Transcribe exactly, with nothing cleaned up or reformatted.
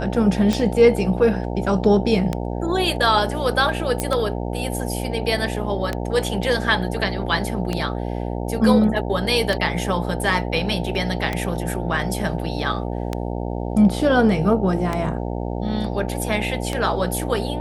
这种城市街景会比较多变。对的，就我当时我记得我第一次去那边的时候，我我挺震撼的，就感觉完全不一样，就跟我在国内的感受和在北美这边的感受就是完全不一样。你去了哪个国家呀？嗯，我之前是去了，我去过英